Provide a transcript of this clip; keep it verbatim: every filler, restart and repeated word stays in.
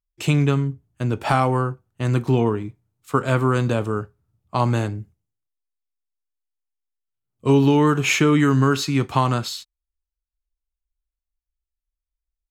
kingdom, and the power, and the glory, forever and ever. Amen. O Lord, show your mercy upon us.